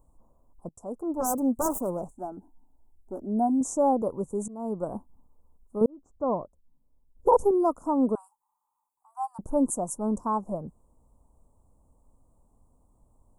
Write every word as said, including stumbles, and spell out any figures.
had taken bread and butter with them, but none shared it with his neighbour, for each thought, "Let him look hungry, and then the princess won't have him."